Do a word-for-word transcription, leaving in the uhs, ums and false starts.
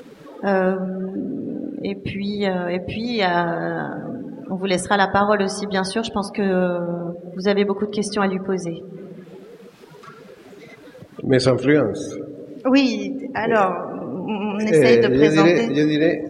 Euh, et puis, euh, et puis, euh, on vous laissera la parole aussi, bien sûr. Je pense que vous avez beaucoup de questions à lui poser. Mes influences. Oui, alors, on essaye eh, de présenter. Je dirais, je dirais